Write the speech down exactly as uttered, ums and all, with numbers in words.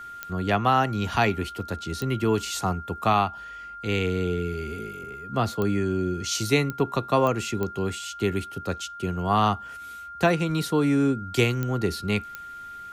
山に入る人たちですね、猟師さんとか、えー、まあそういう自然と関わる仕事をしている人たちっていうのは、大変にそういう弦をですね、